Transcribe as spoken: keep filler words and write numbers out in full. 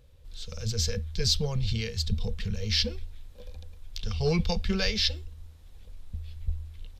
So as I said, this one here is the population, the whole population.